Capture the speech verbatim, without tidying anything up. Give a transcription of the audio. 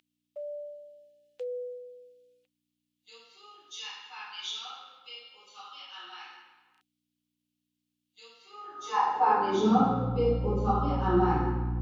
دکتر جعفرنژاد به اتاق عمل. دکتر جعفرنژاد به اتاق عمل.